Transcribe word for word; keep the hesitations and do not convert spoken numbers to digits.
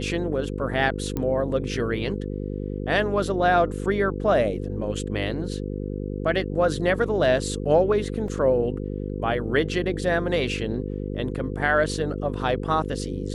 complexion was perhaps more luxuriant, and was allowed freer play than most men's, but it was nevertheless always controlled by rigid examination and comparison of hypotheses